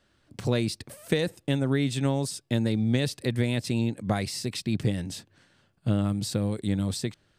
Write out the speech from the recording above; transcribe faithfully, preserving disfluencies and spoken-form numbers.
placed fifth in the regionals, and they missed advancing by sixty pins. Um, so, you know, six,